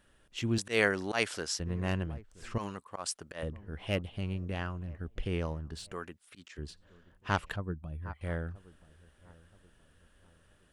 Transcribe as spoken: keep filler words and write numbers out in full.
She was there, lifeless and inanimate, thrown across the bed, her head hanging down and her pale and distorted features half covered by her hair.